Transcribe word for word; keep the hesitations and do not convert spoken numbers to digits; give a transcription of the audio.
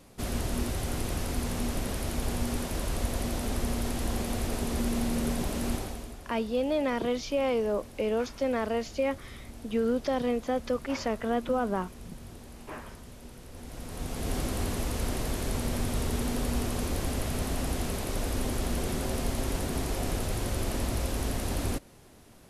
Aienen harresia edo erosten harresia judutarrentzat toki sakratua da.